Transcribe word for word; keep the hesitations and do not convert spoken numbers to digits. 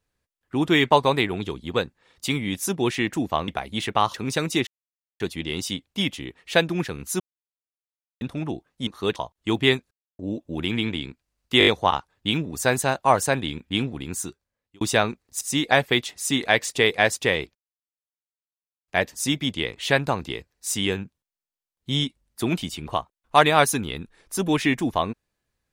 如对报告内容有疑问，请与淄博市住房一百一十八城乡建设局联系，地址：山东省淄博通路一河套，邮编五五零零零，电话零五三三二三零零五零四，邮箱 c f h c x j s j at z b 点山当点 c n。一、总体情况：二零二四年淄博市住房